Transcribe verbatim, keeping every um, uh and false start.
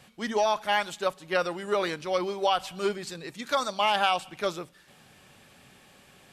We do all kinds of stuff together. We really enjoy. We watch movies. And if you come to my house because of